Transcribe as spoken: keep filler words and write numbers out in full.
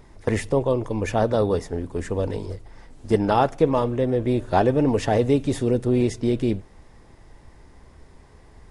फरिश्तों का उनको मुशाहदा हुआ, इसमें भी कोई शुबा नहीं है। जिन्नात के मामले में भी गालिबन मुशाहिदे की सूरत हुई, इसलिए कि